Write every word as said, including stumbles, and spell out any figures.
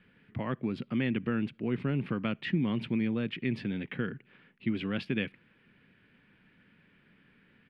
Park was Amanda Burns' boyfriend for about two months when the alleged incident occurred. He was arrested after